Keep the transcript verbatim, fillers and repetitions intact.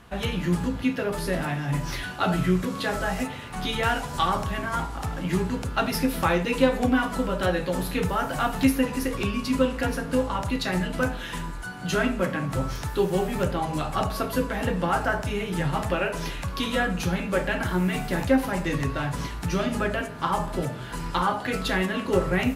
ये YouTube की तरफ से आया है। अब YouTube चाहता है कि यार आप है ना YouTube, अब इसके फ़ायदे क्या वो मैं आपको बता देता हूँ, उसके बाद आप किस तरीके से एलिजिबल कर सकते हो आपके चैनल पर ज्वाइन बटन को, तो वो भी बताऊंगा। अब सबसे पहले बात आती है यहाँ पर कि यार ज्वाइन बटन हमें क्या क्या फ़ायदे देता है। ज्वाइन बटन आपको आपके चैनल को रैंक